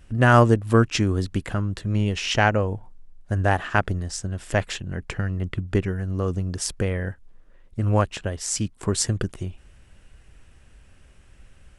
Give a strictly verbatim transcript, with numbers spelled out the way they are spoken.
Now that virtue has become to me a shadow, and that happiness and affection are turned into bitter and loathing despair, in what should I seek for sympathy?